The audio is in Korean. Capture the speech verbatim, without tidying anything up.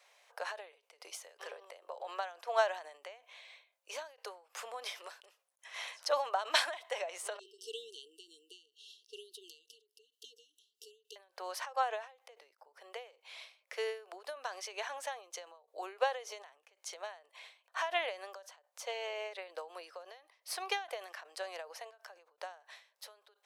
그 하를 때도 있어요. 그럴 때 뭐 엄마랑 통화를 하는데 이상하게 또 부모님은 조금 만만할 때가 있어. 그러면 안 되는데 그러면 좀 날카롭게 했다가 그럴 때는 또 사과를 할 때도 있고. 근데 그 모든 방식이 항상 이제 뭐 올바르진 않겠지만 화를 내는 것 자체를 너무 이거는 숨겨야 되는 감정이라고 생각하기보다 전 또